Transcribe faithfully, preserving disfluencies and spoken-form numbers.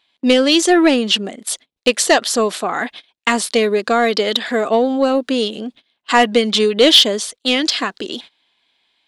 Millie's arrangements, except so far as they regarded her own well-being, had been judicious and happy.